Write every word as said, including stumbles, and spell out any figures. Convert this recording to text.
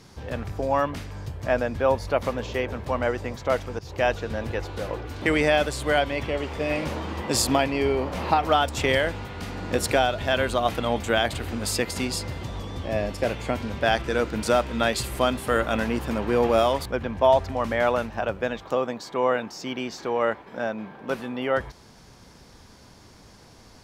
and form, and then build stuff from the shape and form. Everything starts with a sketch and then gets built. Here we have, this is where I make everything. This is my new hot rod chair. It's got headers off an old dragster from the sixties. And it's got a trunk in the back that opens up, a nice fun for underneath in the wheel wells. Lived in Baltimore, Maryland, had a vintage clothing store and C D store, and lived in New York